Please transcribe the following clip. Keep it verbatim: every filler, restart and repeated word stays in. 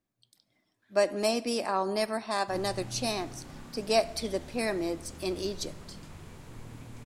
But maybe I'll never have another chance to get to the pyramids in Egypt.